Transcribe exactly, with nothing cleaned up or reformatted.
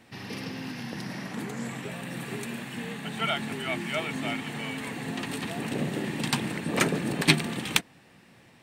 I should actually be off the other side of the boat.